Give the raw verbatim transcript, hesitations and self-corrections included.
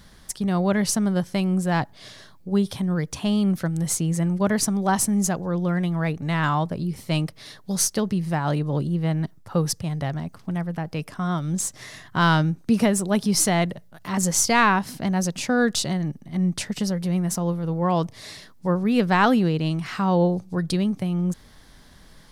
You know, what are some of the things that we can retain from the season? What are some lessons that we're learning right now that you think will still be valuable even post-pandemic, whenever that day comes? Um, because like you said, as a staff and as a church, and, and churches are doing this all over the world, we're reevaluating how we're doing things.